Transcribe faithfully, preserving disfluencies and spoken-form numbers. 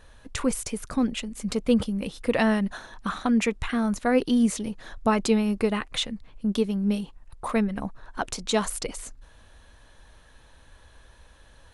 twist his conscience into thinking that he could earn a hundred pounds very easily by doing a good action and giving me, a criminal, up to justice.